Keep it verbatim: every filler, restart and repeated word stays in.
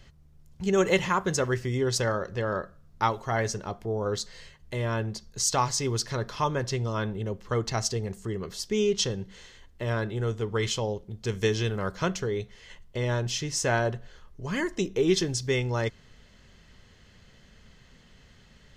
you know, it, it happens every few years. There are, there are outcries and uproars, and Stassi was kind of commenting on, you know, protesting and freedom of speech and, and, you know, the racial division in our country. And she said, why aren't the Asians being like,